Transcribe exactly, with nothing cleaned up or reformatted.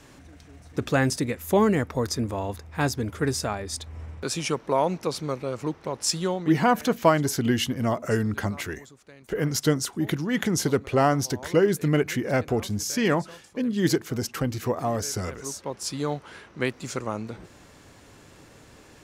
The plans to get foreign airports involved has been criticized. We have to find a solution in our own country. For instance, we could reconsider plans to close the military airport in Sion and use it for this twenty-four hour service.